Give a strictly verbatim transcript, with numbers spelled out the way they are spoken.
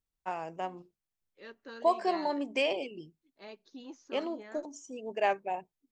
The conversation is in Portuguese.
Ah, da... Eu tô Qual que era o ligada. nome dele? É Kim Eu não So-hyun. consigo gravar.